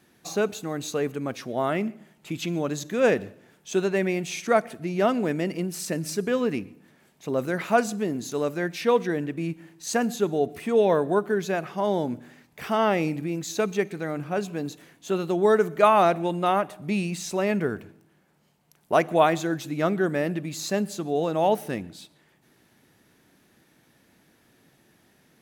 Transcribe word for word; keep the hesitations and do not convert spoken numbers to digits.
gossips, nor enslaved to much wine, teaching what is good, so that they may instruct the young women in sensibility, to love their husbands, to love their children, to be sensible, pure, workers at home, kind, being subject to their own husbands, so that the word of God will not be slandered. Likewise, urge the younger men to be sensible in all things.